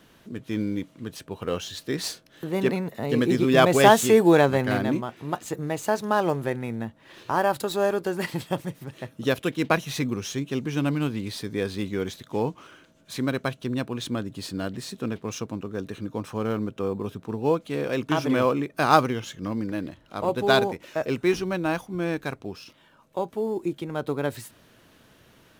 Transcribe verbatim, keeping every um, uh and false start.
με, την, με τις υποχρεώσεις της δεν και, είναι, και με τη δουλειά με που έχει σίγουρα δεν κάνει. Είναι. Μα, με εσάς μάλλον δεν είναι. Άρα αυτός ο έρωτας δεν είναι αμοιβαίο. Γι' αυτό και υπάρχει σύγκρουση και ελπίζω να μην οδηγήσει σε διαζύγιο οριστικό. Σήμερα υπάρχει και μια πολύ σημαντική συνάντηση των εκπροσώπων των καλλιτεχνικών φορέων με τον Πρωθυπουργό και ελπίζουμε αύριο. όλοι... Α, αύριο, συγγνώμη, ναι, ναι, αύριο όπου, Τετάρτη. Ε, ελπίζουμε να έχουμε καρπούς. Όπου οι κινηματογραφιστές